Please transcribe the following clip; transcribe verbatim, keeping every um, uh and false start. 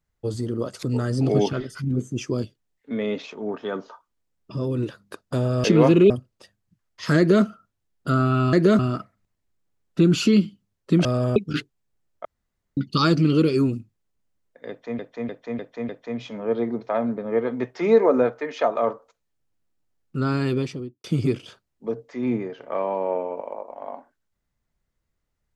وزير الوقت كنا عايزين نخش قول. على الاسم المصري شوية. ماشي، قول يلا. هقول لك آه شيء من ايوه. غير حاجة آه حاجة آه تمشي تمشي آه بتعيط من غير عيون. بتم- بتم- بتم- بتم- بتمشي من غير رجل، بتعمل من غير، بتطير ولا بتمشي على الارض؟ لا يا باشا، بتطير. بتطير، اه.